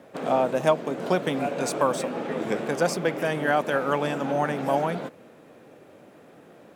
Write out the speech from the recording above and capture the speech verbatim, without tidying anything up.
uh, to help with clipping dispersal, because that's a big thing. You're out there early in the morning mowing.